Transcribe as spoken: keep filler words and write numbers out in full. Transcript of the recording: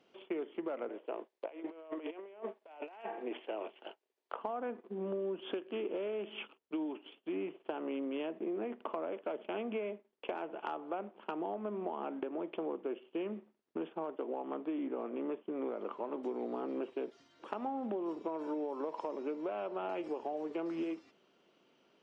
سیاسی بلد نیستم. اگه میگم میگم بلد نیستم. مثلا کار موسیقی، عشق، دوستی، صمیمیت، اینا کارهای قشنگه که از اول تمام معلمایی که ما داشتیم مثل حاج محمد ایرانی، مثل نورعلی خان برومند، مثل تمام بزرگان، روح الله خالقی و و اگه بخوام بگم یک